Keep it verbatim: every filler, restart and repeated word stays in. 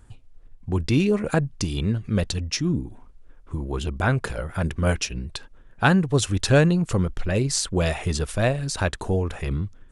Budīr ad-Dīn met a Jew, who was a banker and merchant, and was returning from a place where his affairs had called him